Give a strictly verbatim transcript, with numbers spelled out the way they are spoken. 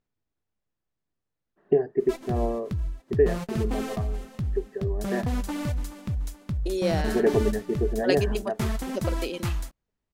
Ya tipikal itu ya minuman orang Jogja banget ya. Iya. Ada kombinasi itu sengaja. Lagi tipe seperti ini.